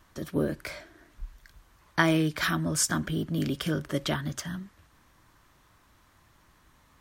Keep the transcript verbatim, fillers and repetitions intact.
At work, a camel stampede nearly killed the janitor.